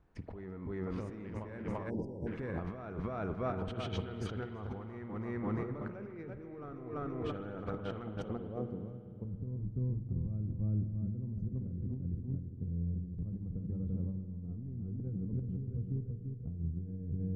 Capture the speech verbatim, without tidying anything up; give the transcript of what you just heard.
סיכויים הם מסיעים, כן, אבל, אבל, אבל, אני חושב ששני המשחקים האחרונים, עונים, עונים, בכללי, הביאו לנו, לנו, שנה, שנה, שנה, שנה, טוב, טוב, אבל, אבל, זה לא מספיק, אני במיוחד אם אתה תהיה על השעבר מאמנים, וזה, זה לא פשוט, פשוט, פשוט, אז